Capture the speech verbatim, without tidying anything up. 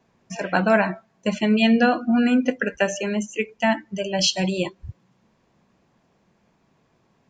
conservadora, defendiendo una interpretación estricta de la sharia.